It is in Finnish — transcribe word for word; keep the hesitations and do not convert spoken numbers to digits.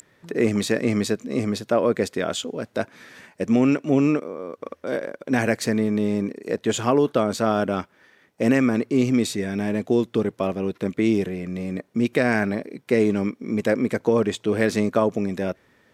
ihmiset, ihmiset, ihmiset oikeasti asuu. Että, että mun, mun nähdäkseni, niin, että jos halutaan saada enemmän ihmisiä näiden kulttuuripalveluiden piiriin, niin mikään keino, mitä, mikä kohdistuu Helsingin kaupunginteatteriin,